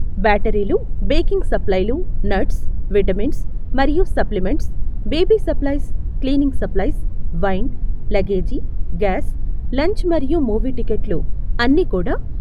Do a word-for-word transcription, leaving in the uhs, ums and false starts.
బ్యాటరీలు, baking సప్లైలు, nuts, vitamins మరియు supplements, baby supplies, cleaning supplies, wine, luggage, gas, lunch మరియు movie టికెట్లు అన్నీ కూడా